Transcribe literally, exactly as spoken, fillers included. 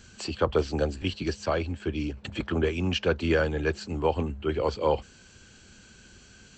Ich glaube, das ist ein ganz wichtiges Zeichen für die Entwicklung der Innenstadt, die ja in den letzten Wochen durchaus auch